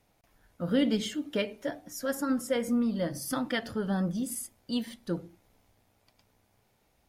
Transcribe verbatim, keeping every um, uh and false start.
Rue des Chouquettes, soixante-seize mille cent quatre-vingt-dix Yvetot